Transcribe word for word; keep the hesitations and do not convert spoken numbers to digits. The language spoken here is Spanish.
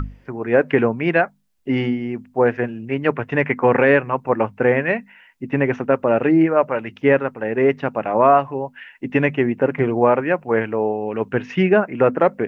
seguridad que lo mira y pues el niño pues tiene que correr, ¿no? Por los trenes y tiene que saltar para arriba, para la izquierda, para la derecha, para abajo y tiene que evitar que el guardia pues lo, lo persiga y lo atrape.